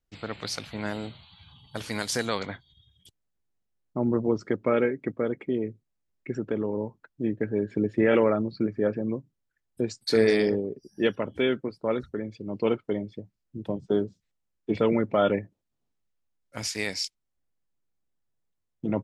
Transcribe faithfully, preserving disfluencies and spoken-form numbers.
pero pues al final, al final se logra. Hombre, pues qué padre, qué padre que, que se te logró y que se, se le siga logrando, se le siga haciendo. Sí, Este, y aparte, pues toda la experiencia, ¿no? Toda la experiencia. Entonces, sí es algo muy padre. así es. Y no